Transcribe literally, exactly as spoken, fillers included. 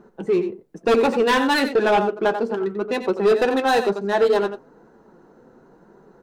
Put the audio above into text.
Así, estoy cocinando y estoy lavando platos al mismo tiempo. O sea, yo termino de cocinar y ya no